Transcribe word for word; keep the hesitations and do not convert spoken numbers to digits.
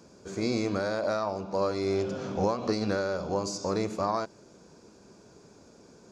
فيما أعطيت وقنا واصرف عنه